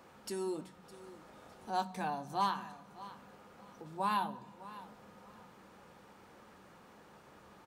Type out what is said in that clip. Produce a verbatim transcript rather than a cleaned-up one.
Dude, look at that. Wow.